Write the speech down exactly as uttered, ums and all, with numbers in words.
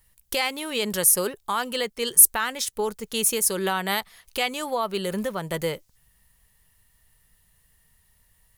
கேன்யூ என்ற சொல் ஆங்கிலத்தில் ஸ்பானிஷ்-போர்த்துகீசிய சொல்லான கேன்யூவாவிலிருந்து வந்தது.